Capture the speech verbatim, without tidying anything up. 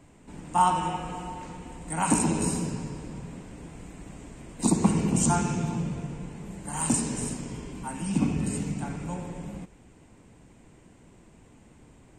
Padre, gracias. Espíritu Santo, gracias al Hijo que se encarnó